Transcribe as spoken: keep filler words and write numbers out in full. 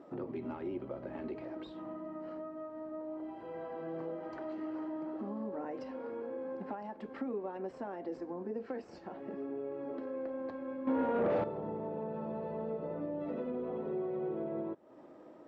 Don't be naive about the handicaps. All right. If I have to prove I'm a scientist, it won't be the first time.